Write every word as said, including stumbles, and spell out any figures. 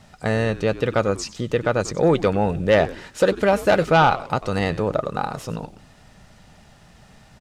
えーと、やってる方たち、聞いてる方たちが多いと思うんで、それプラスアルファ、あとね、どうだろうな、その、